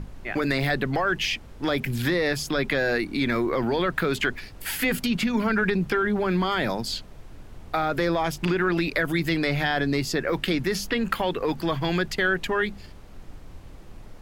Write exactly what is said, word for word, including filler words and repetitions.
yeah. when they had to march like this, like a, you know, a roller coaster, five thousand two hundred thirty-one miles. Uh, they lost literally everything they had, and they said, okay, this thing called Oklahoma Territory,